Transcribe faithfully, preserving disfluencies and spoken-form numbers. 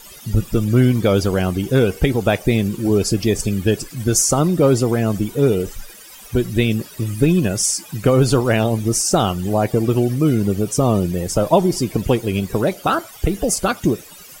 that the moon goes around the Earth. People back then were suggesting that the sun goes around the Earth, but then Venus goes around the sun like a little moon of its own there. So obviously completely incorrect, but people stuck to it.